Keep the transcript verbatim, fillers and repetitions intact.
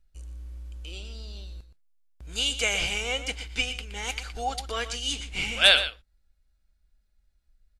Need a hand, Big Mac, old buddy? Well,